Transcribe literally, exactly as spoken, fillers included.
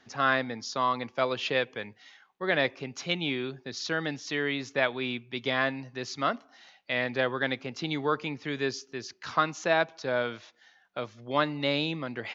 time in song and fellowship, and we're going to continue the sermon series that we began this month, and uh, we're going to continue working through this this concept of of one name under